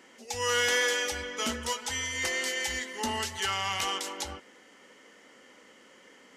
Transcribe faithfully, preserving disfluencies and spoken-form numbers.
Cuenta conmigo ya.